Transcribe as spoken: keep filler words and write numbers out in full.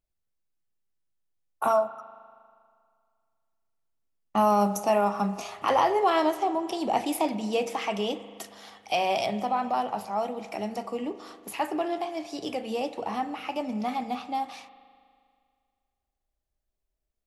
اه. اه بصراحة، على الأقل مع مثلا ممكن يبقى في سلبيات في حاجات، آه ان طبعا بقى الأسعار والكلام ده كله، بس حاسة برضو ان احنا في إيجابيات، وأهم حاجة منها ان احنا